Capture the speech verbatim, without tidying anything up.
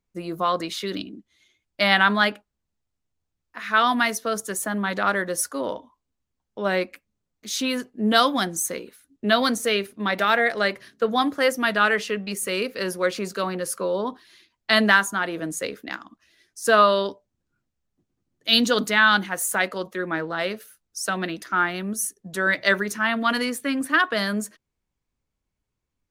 the Uvalde shooting. And I'm like, how am I supposed to send my daughter to school? Like, she's, no one's safe. No one's safe. My daughter, like the one place my daughter should be safe is where she's going to school. And that's not even safe now. So Angel Down has cycled through my life so many times. During every time one of these things happens,